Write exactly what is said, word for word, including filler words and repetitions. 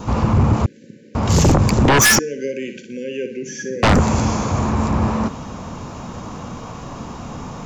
Душа горит, моя душа.